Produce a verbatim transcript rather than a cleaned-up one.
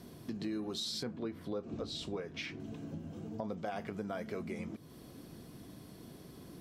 to do was simply flip a switch on the back of the Nyko game.